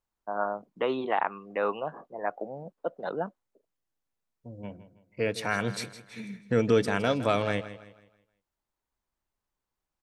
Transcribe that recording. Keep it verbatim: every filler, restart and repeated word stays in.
Ờ, đi làm đường á nên là cũng ít nữ lắm. Ừ. Thế là chán. Nhưng tôi chán lắm vào này.